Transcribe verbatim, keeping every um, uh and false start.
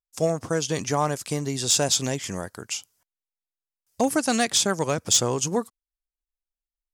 former President John F. Kennedy's assassination records. Over the next several episodes, we're